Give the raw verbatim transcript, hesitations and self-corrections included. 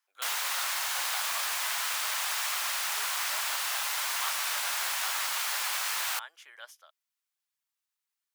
ल्हान शेड आसता.